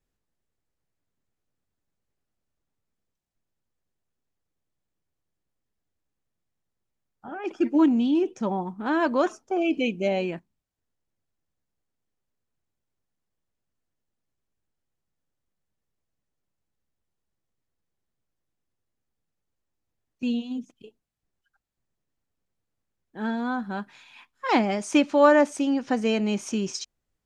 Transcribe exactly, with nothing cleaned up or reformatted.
Ai, que bonito. Ah, gostei da ideia. Sim, sim. Aham. É, se for assim, fazer nesse estilo.